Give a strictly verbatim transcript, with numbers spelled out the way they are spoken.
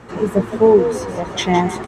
is a force that transforms.